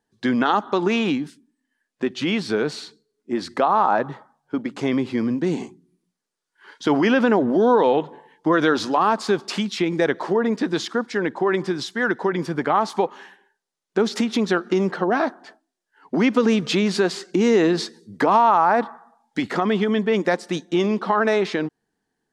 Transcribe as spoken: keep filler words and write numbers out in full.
do not believe that Jesus is God who became a human being. So we live in a world where there's lots of teaching that according to the Scripture and according to the Spirit, according to the gospel, those teachings are incorrect. We believe Jesus is God become a human being. That's the incarnation.